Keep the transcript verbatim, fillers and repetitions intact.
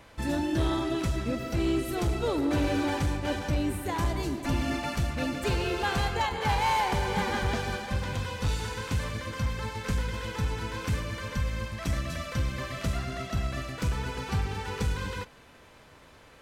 Teu nome eu fiz um poema a pensar em ti, em ti, Madalena.